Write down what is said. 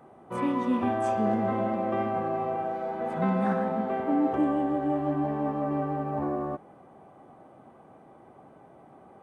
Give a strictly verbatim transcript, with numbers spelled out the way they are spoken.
這夜前從難碰見。